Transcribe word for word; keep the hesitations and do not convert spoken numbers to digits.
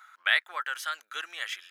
बॅकवॉटर्सांत गरमी आशिल्ली.